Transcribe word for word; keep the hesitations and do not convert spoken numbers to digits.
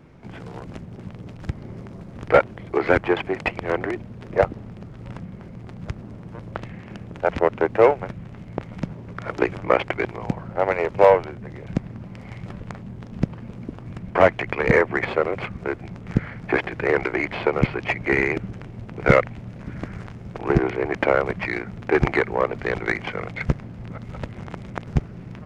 So, but was that just fifteen hundred? Yeah. That's what they told me. I believe it must have been more. How many applause did they get? Practically every sentence. Just at the end of each sentence that you gave, without losing any time that you didn't get one at the end of each sentence.